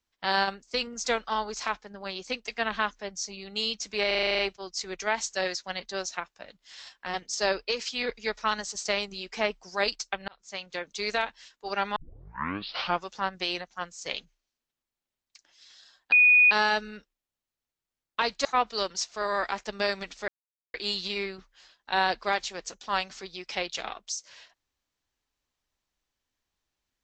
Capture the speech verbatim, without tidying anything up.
Um, things don't always happen the way you think they're going to happen, so you need to be able to address those when it does happen. Um, so if you, your plan is to stay in the U K, great. I'm not saying don't do that, but what I'm on, have a plan B and a plan C. Um, I do have problems for at the moment for E U uh, graduates applying for U K jobs.